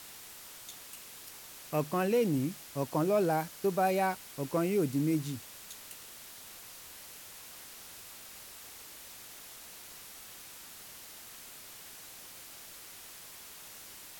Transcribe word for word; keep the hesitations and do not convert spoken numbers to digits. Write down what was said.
ọ̀kan lénìí ọ̀kan lọ́la tó bá yá ọ̀kan yóò di méjì.